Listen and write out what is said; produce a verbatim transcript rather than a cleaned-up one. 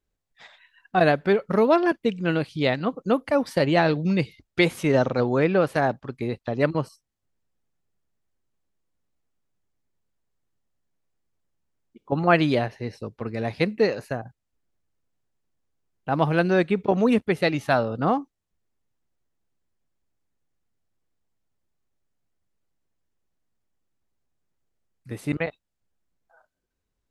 Ahora, pero robar la tecnología, ¿no, no causaría alguna especie de revuelo? O sea, porque estaríamos, ¿cómo harías eso? Porque la gente, o sea, estamos hablando de equipo muy especializado, ¿no? Decime,